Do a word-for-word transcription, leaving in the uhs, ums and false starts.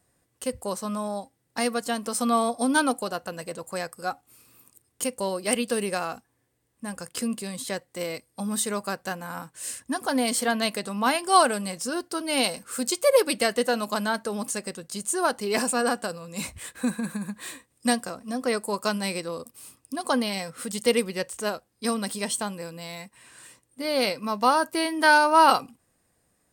結構その相葉ちゃんとその女の子だったんだけど、子役が結構やりとりがなんかキュンキュンしちゃって面白かったな。なんかね知らないけど前ガールねずっとねフジテレビでやってたのかなと思ってたけど、実はテレ朝だったのねなんかなんかよくわかんないけど、なんかねフジテレビでやってたような気がしたんだよね。で、まあ、バーテンダーは